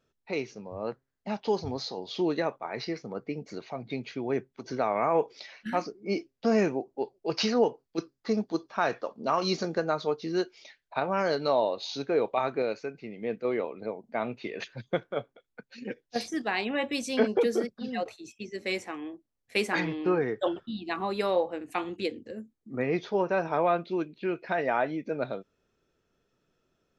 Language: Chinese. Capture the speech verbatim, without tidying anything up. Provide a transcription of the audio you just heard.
配什么，要做什么手术，要把一些什么钉子放进去，我也不知道。然后他是一对我我我其实我不听不太懂。然后医生跟他说，其实台湾人哦，十个有八个身体里面都有那种钢铁的。是吧？因为毕竟就是医疗体系是非常非常容易，然后又很方便的。没错，在台湾住就看牙医真的很。